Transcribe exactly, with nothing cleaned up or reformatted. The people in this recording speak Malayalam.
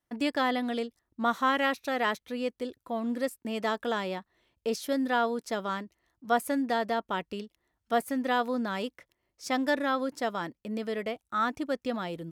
ആദ്യകാലങ്ങളിൽ മഹാരാഷ്ട്ര രാഷ്ട്രീയത്തിൽ കോൺഗ്രസ് നേതാക്കളായ യശ്വന്ത്റാവു ചവാൻ, വസന്ത് ദാദ പാട്ടീൽ, വസന്തറാവു നായിക്, ശങ്കർറാവു ചവാൻ എന്നിവരുടെ ആധിപത്യമായിരുന്നു.